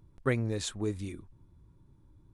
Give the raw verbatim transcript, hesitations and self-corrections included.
Bring this with you.